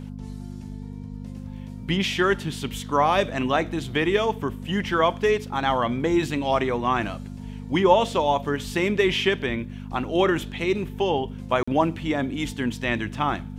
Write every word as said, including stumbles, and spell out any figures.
Be sure to subscribe and like this video for future updates on our amazing audio lineup. We also offer same-day shipping on orders paid in full by one P M Eastern Standard Time.